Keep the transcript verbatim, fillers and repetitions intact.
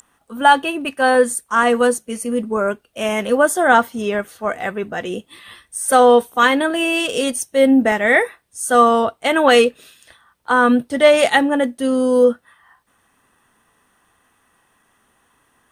vlogging because I was busy with work and it was a rough year for everybody. So finally it's been better. So anyway, um today I'm gonna do